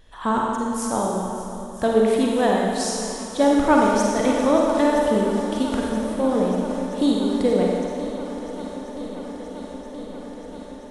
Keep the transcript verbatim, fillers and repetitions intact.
heart and soul. Though in few words, Joe promised that if aught earthly would keep her from falling, he would do it.